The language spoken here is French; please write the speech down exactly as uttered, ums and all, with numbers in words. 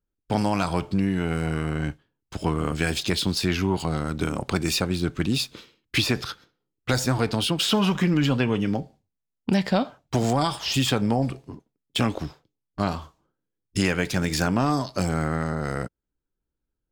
pendant la retenue euh, pour euh, vérification de séjour euh, de, auprès des services de police, puisse être placé en rétention sans aucune mesure d'éloignement. D'accord. Pour voir si sa demande tient le coup. Voilà. Et avec un examen, euh,